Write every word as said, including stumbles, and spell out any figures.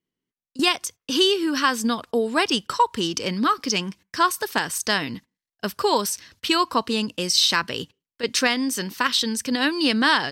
Yet he who has not already copied in marketing cast the first stone. Of course, pure copying is shabby, but trends and fashions can only emerge